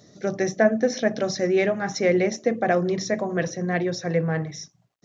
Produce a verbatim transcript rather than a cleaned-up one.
protestantes retrocedieron hacia el este para unirse con mercenarios alemanes.